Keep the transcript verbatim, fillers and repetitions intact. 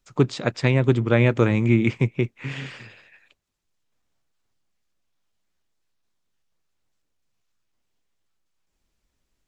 तो कुछ अच्छाइयाँ कुछ बुराइयां तो रहेंगी।